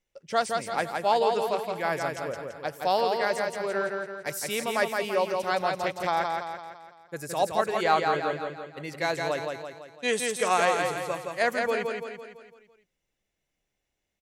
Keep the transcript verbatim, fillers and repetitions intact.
Trust, Trust me, I, I follow, follow the fucking guys, guys on Twitter. Twitter. I follow the guys on Twitter. I see them on my feed all the time on TikTok. Because it's all part of the algorithm. And these guys are like, this guy is fucking everybody.